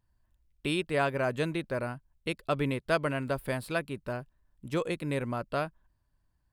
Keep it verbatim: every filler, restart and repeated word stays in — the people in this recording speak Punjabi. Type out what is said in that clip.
ਟੀ ਤਿਆਗਾਰਾਜਨ ਦੀ ਤਰ੍ਹਾਂ ਇੱਕ ਅਭਿਨੇਤਾ ਬਣਨ ਦਾ ਫੈਸਲਾ ਕੀਤਾ, ਜੋ ਇੱਕ ਨਿਰਮਾਤਾ